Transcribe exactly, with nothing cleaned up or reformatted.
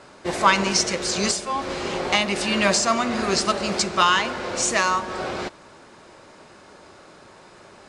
We'll find these tips useful, and if you know someone who is looking to buy, sell,